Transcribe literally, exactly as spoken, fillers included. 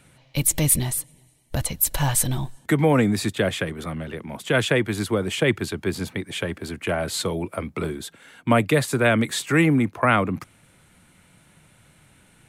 It's business, but it's personal. Good morning, this is Jazz Shapers. I'm Elliot Moss. Jazz Shapers is where the shapers of business meet the shapers of jazz, soul and blues. My guest today, I'm extremely proud and